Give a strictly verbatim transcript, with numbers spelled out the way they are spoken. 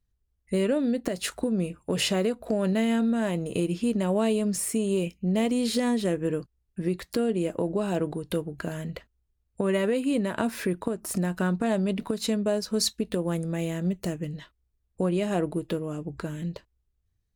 Reero omu mita kikumi oshare koona y'amaani eri haihi na Y M C A nari ijanjabiro Victoria ogw'aha ruguuto Buganda. Orabe haihi na Africa na Kampala Medical Chambers Hospital bwanyima ya mita bina ori aha ruguuto rwa Buganda.